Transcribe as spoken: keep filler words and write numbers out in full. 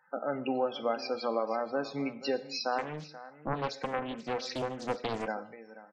en dues basses elevades mitjançant unes canalitzacions de pedra.